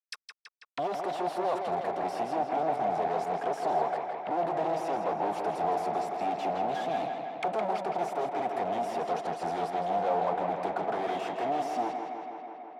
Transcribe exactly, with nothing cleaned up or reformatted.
Я вскочил с лавки, на которой сидел промахнул завязанный кроссовок. Благодарю всех богов, что делался быстрее, чем они шли. Потому что представь перед комиссией, то, что все звездные генералы могли быть только проверяющей комиссией,